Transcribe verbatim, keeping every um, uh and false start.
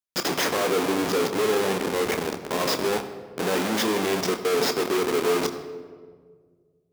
to try to lose as little range of motion as possible, and that usually means that they'll still be able to raise